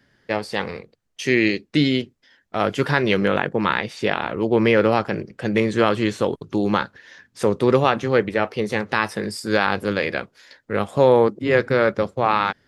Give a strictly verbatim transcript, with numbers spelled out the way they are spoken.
要想去第一，呃，就看你有没有来过马来西亚。如果没有的话，肯肯定就要去首都嘛。首都的话就会比较偏向大城市啊之类的。然后第二个的话，